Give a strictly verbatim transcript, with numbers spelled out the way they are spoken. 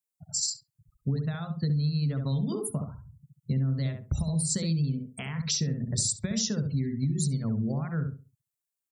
us without the need of a loofah. You know, that pulsating action, especially if you're using a water